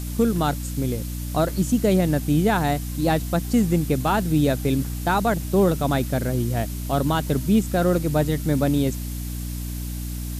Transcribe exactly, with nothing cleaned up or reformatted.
full marks मिले और इसी का यह नतीजा है कि आज पच्चीस दिन के बाद भी यह फिल्म ताबड़तोड़ कमाई कर रही है और मात्र बीस करोड़ के बजट में बनी इस